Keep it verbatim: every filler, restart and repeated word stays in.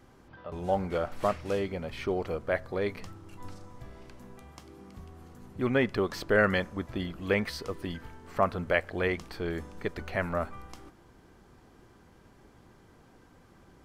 a longer front leg and a shorter back leg. You'll need to experiment with the lengths of the front and back leg to get the camera